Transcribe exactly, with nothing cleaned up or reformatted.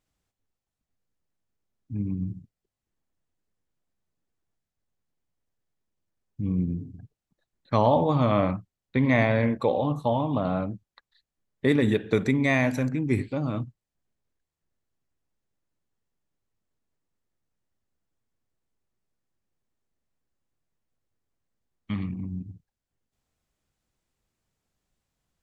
Ừ. Ừ. Khó quá ha. Tiếng Nga cổ khó mà. Ý là dịch từ tiếng Nga sang tiếng Việt đó hả? Ừ. Ừ.